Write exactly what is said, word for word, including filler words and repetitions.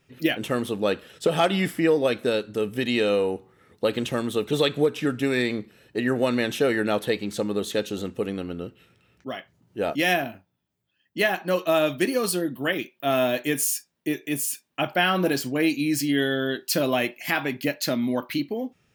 Yeah. In terms of like, so how do you feel like the the video, like in terms of, because like what you're doing in your one man show, you're now taking some of those sketches and putting them into. Right. Yeah. Yeah. Yeah. No, uh, videos are great. Uh, it's it, it's I found that it's way easier to like have it get to more people.